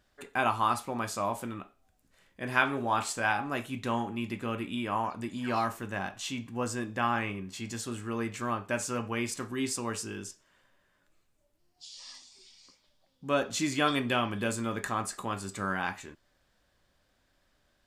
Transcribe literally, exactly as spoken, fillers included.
at a hospital myself, and and having watched that, I'm like, you don't need to go to E R the E R for that. She wasn't dying. She just was really drunk. That's a waste of resources. But she's young and dumb and doesn't know the consequences to her actions.